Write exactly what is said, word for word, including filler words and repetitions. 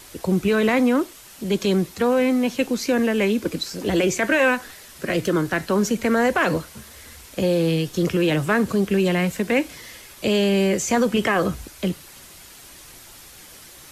cumplió el año de que entró en ejecución la ley, porque la ley se aprueba, pero hay que montar todo un sistema de pagos, eh, que incluye a los bancos, incluye a la A F P, eh, se ha duplicado el